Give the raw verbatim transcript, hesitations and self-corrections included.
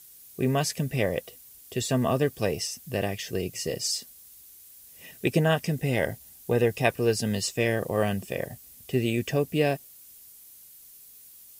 we must compare it to some other place that actually exists. We cannot compare whether capitalism is fair or unfair to the utopia